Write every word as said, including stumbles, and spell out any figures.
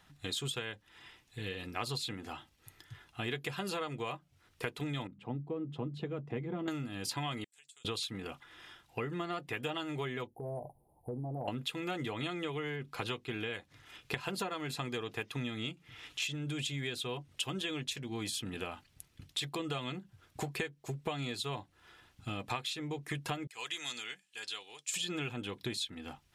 수사에 나섰습니다. 이렇게 한 사람과 대통령, 정권 전체가 대결하는 상황이 펼쳐졌습니다. 얼마나 대단한 권력과 얼마나 엄청난 영향력을 가졌길래 이렇게 한 사람을 상대로 대통령이 진두지휘에서 전쟁을 치르고 있습니다. 집권당은 국회 국방위에서 박신부 규탄 결의문을 내자고 추진을 한 적도 있습니다.